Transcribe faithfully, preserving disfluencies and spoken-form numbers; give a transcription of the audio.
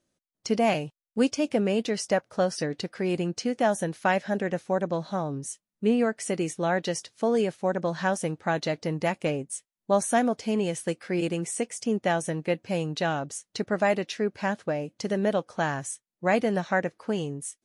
Today, we take a major step closer to creating two thousand five hundred affordable homes, New York City's largest fully affordable housing project in decades, while simultaneously creating sixteen thousand good-paying jobs to provide a true pathway to the middle class, right in the heart of Queens,